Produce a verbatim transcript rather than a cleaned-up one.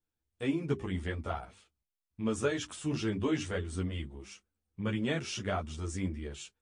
Ainda por inventar. Mas eis que surgem dois velhos amigos, marinheiros chegados das Índias,